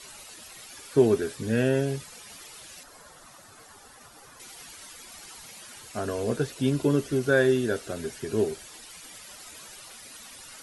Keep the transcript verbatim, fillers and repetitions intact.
そうですね。あの、私、銀行の駐在だったんですけど、